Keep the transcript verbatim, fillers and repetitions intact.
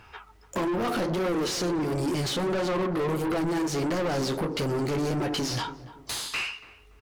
Omubaka Joel Ssenyonyi ensonga z'oludda oluvuganya nze ndaba azikutte mu ngeri ematiza.